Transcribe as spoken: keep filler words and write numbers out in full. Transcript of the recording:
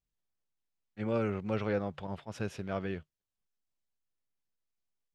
Et moi, je- moi je regarde en, en français, c'est merveilleux.